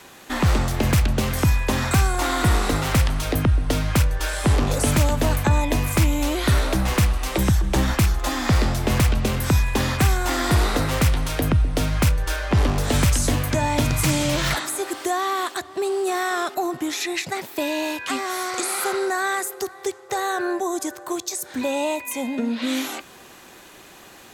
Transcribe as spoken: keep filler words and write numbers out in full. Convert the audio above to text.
Убежишь навеки, из-за нас тут и там будет куча сплетен.